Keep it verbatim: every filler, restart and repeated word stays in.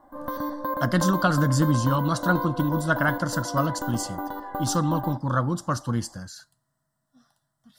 Aquests locals d'exhibició mostren continguts de caràcter sexual explícit i són molt concorreguts pels turistes.